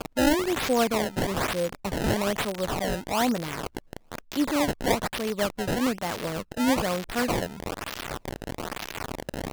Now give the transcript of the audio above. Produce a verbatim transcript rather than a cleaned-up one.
In the Florida listed a financial reform almanac, Eagles actually represented that work in his own person.